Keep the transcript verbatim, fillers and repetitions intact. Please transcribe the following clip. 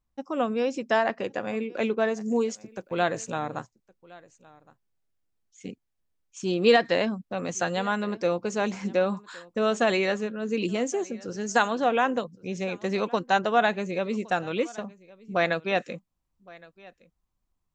a Colombia a visitar, acá hay también hay, hay lugares muy espectaculares, la verdad. Sí. Sí, mira, te dejo. O sea, me están llamando, me tengo que salir, debo, debo salir a hacer unas diligencias. Entonces estamos hablando y se- te sigo contando para que sigas visitando. ¿Listo? Bueno, cuídate.